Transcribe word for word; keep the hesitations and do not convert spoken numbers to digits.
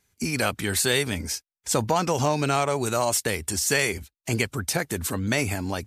eat up your savings. So bundle home and auto with Allstate to save and get protected from mayhem like